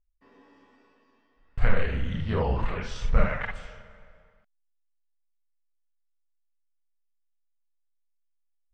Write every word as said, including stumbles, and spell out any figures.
Pay your respect.